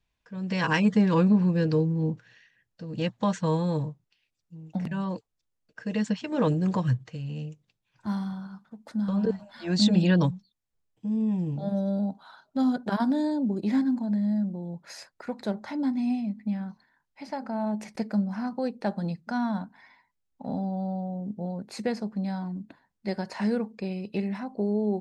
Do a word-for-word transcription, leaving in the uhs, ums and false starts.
그런데 아이들 얼굴 보면 너무 또 예뻐서 음, 어. 그런 그래서 힘을 얻는 것 같아. 아, 너는 그렇구나. 요즘 일은 없, 언니. 음, 어, 나, 나는 뭐 일하는 거는 뭐 그럭저럭 할 만해. 그냥 회사가 재택근무하고 있다 보니까, 어, 뭐 집에서 그냥 내가 자유롭게 일을 하고,